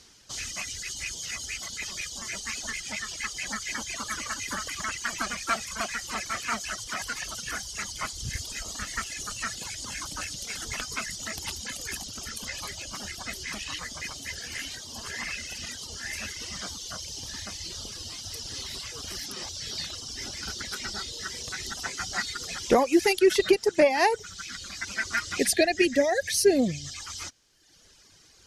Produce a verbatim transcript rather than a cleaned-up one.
Don't you think you should get to bed? It's going to be dark soon.